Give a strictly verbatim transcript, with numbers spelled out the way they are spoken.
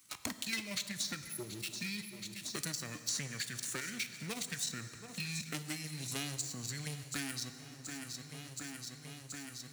Porque eu lá estive sempre convosco e, atenção, sim, eu estive de férias, lá estive sempre. E andei em mudanças, em limpeza, limpeza, limpeza, limpeza.